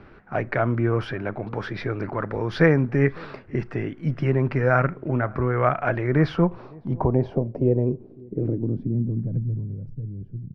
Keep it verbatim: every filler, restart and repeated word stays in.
hay cambios en la composición del cuerpo docente, este, y tienen que dar una prueba al egreso y con eso obtienen el reconocimiento del carácter universitario de su título.